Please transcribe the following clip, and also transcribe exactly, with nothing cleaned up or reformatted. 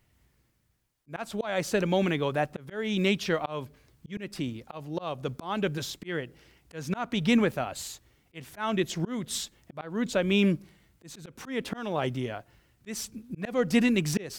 And that's why I said a moment ago that the very nature of unity, of love, the bond of the Spirit, does not begin with us. It found its roots. And by roots, I mean this is a pre-eternal idea. This never didn't exist.